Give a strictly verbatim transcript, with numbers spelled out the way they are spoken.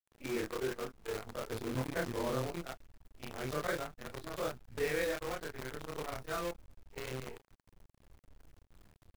y el propio director de la Junta de Seguridad Nominal, si luego de comunica, y no hay sorpresa, en las próximas horas debe de aprobarse el primer presupuesto balanceado eh,